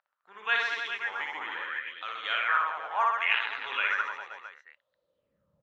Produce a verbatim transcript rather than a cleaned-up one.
কোনোবাই চিঠি বহি কৰিলে আৰু ইয়াৰ পৰা বৰ বেয়া গোন্ধ ওলাইছে।